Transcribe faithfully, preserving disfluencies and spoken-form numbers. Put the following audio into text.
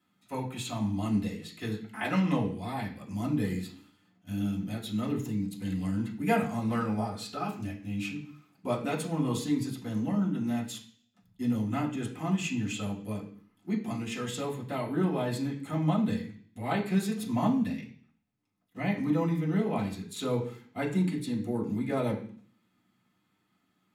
focus on Mondays, because I don't know why, but Mondays, um, that's another thing that's been learned. We got to unlearn a lot of stuff, Neck Nation, but that's one of those things that's been learned, and that's, you know, not just punishing yourself, but we punish ourselves without realizing it come Monday. Why? Because it's Monday, right? We don't even realize it. So I think it's important. We got to